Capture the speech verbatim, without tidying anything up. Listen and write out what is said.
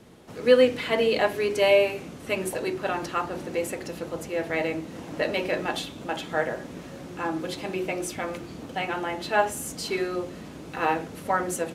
really petty, everyday things that we put on top of the basic difficulty of writing that make it much, much harder, um, which can be things from playing online chess to uh, forms of